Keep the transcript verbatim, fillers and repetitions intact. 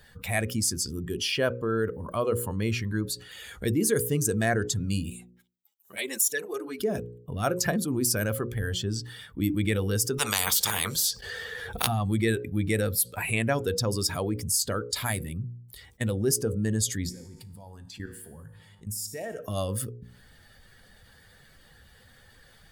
catechesis of the Good Shepherd, or other formation groups, right? These are things that matter to me, right? Instead, what do we get? A lot of times when we sign up for parishes, we, we get a list of the mass times. Um, we get we get a, a handout that tells us how we can start tithing, and a list of ministries that we can volunteer for. Instead of